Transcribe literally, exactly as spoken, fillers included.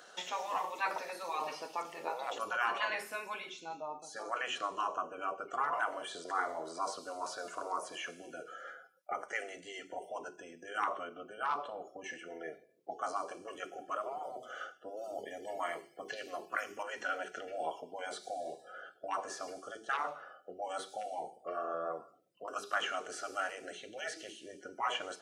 Що ворог буде активізуватися, так, дев'ятого числа. Це для них символічна дата. Символічна дата дев'яте травня. Ми всі знаємо з засобів масової інформації, що буде активні дії проходити і дев'ятого, і до дев'ятого. Хочуть вони показати будь-яку перемогу. Тому, я думаю, потрібно при повітряних тривогах обов'язково ховатися в укриття, обов'язково е- убезпечувати себе, рідних і близьких, і тим паче не